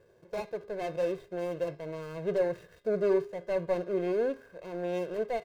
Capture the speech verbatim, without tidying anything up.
Gyártók továbbra ismét ebben a videós stúdió setupban ülünk, ami nem, te,